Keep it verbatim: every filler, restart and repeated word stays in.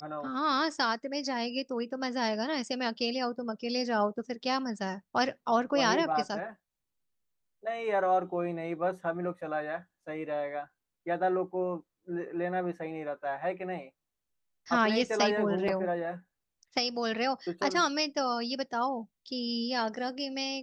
खाना। हाँ साथ में जाएंगे तो ही तो मजा आएगा ना, ऐसे मैं अकेले आओ तुम अकेले जाओ तो फिर क्या मजा है। और और कोई आ वही रहा है आपके बात साथ? है। नहीं यार, और कोई नहीं, बस हम ही लोग चला जाए सही रहेगा। ज्यादा लोग को ले, लेना भी सही नहीं रहता है, है कि नहीं। हाँ अपने ही ये चला सही जाए, बोल रहे घूमा हो, फिरा जाए। सही बोल रहे हो। तो अच्छा चल। हमें तो ये बताओ कि आगरा के में